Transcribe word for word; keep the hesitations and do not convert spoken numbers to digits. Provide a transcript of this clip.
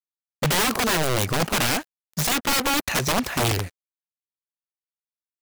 다양한 मैगंफोरा जाब्लाबो थाजिम थायो।